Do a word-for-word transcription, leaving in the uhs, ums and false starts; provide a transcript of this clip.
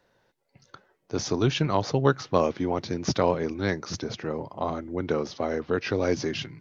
The solution also works well if you want to install a Linux distro on Windows via virtualization.